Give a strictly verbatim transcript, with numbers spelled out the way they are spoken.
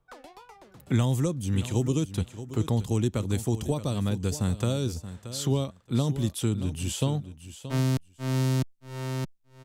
L'enveloppe du micro brut peut contrôler par défaut trois paramètres de synthèse, soit l'amplitude du son,